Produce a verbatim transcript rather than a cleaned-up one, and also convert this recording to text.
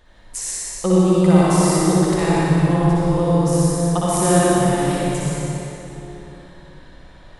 Only gods look down on mortal woes, observe their fate.